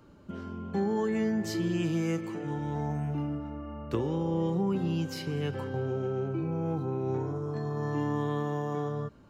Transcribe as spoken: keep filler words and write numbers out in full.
乌云皆空，都一切空。